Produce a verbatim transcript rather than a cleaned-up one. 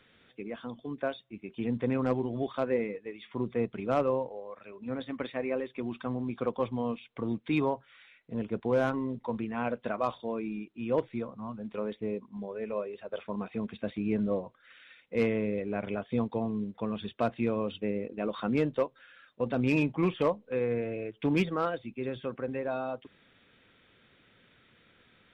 que viajan juntas y que quieren tener una burbuja de, de disfrute privado, o reuniones empresariales que buscan un microcosmos productivo en el que puedan combinar trabajo y, y ocio, ¿no? Dentro de ese modelo y esa transformación que está siguiendo eh, la relación con, con los espacios de, de alojamiento. O también incluso eh, tú misma, si quieres sorprender a tu